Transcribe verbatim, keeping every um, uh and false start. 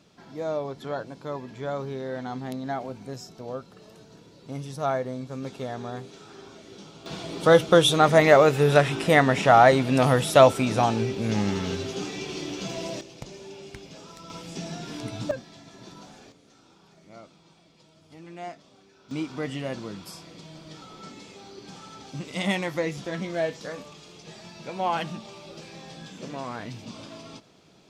Yo, it's Rat and the Cobra Joe here, and I'm hanging out with this dork. And she's hiding from the camera. First person I've hanged out with who's actually camera shy, even though her selfie's on. Mm. Yep. Internet, meet Bridget Edwards. And her face is turning red. Turn. Come on. Come on.